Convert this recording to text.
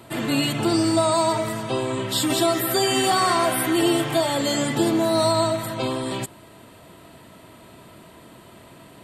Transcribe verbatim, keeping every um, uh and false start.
بيت الله شو شخصية عسلية للدماغ